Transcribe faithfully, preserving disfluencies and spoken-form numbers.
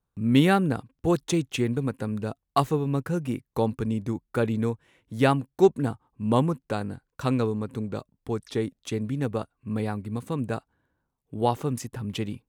ꯃꯤꯌꯥꯝꯅ ꯄꯣꯠ ꯆꯩ ꯆꯦꯟꯕ ꯃꯇꯝꯗ ꯑꯐꯕ ꯃꯈꯜꯒꯤ ꯀꯣꯝꯄꯅꯤꯗꯨ ꯀꯔꯤꯅꯣ ꯌꯥꯝ ꯀꯨꯞꯅ ꯃꯃꯨꯠ ꯇꯥꯅ ꯈꯪꯉꯕ ꯃꯇꯨꯡꯗ ꯄꯣꯠ ꯆꯩ ꯆꯦꯟꯕꯤꯅꯕ ꯃꯌꯥꯝꯒꯤ ꯃꯐꯝꯗ ꯋꯥꯐꯝꯁꯤ ꯊꯝꯖꯔꯤ꯫